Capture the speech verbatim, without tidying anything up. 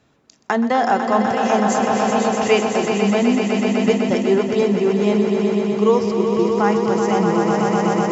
Under a comprehensive free trade agreement with the European Union, growth would be five percent.